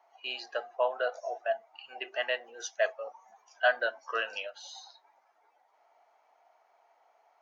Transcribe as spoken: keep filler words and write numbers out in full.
He is the founder of an independent newspaper, London Green News.